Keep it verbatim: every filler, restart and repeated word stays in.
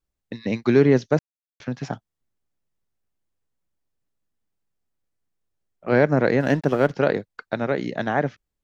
ان انجلوريوس بس ألفين وتسعة. غيرنا رأينا، انت اللي غيرت رأيك. انا رأيي، انا عارف